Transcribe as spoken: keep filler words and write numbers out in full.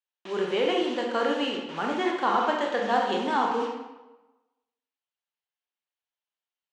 ஒருவேளை இந்த கருவி மனிதனுக்கு ஆபத்தை தந்தால் என்ன ஆகும்?